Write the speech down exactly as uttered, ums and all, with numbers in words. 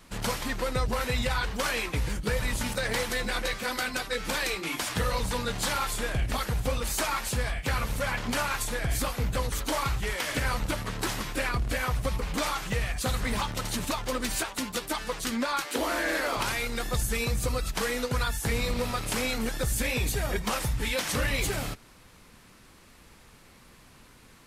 Keeping a running yard raining. Ladies used to hate me, now they coming up, they panties. Girls on the job, yeah. Pocket full of socks, yeah. Got a fat notch, yeah. Something don't squat, yeah. Down, dip, dip, down, down for the block, yeah. Tryna be hot but you flop, wanna be shot to the top but you not. Wham! I ain't never seen so much green than when I seen when my team hit the scene. Yeah. It must be a dream. Yeah.